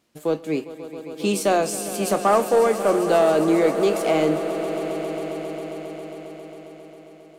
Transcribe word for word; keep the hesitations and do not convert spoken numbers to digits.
foot three. He's a he's a power forward from the New York Knicks, and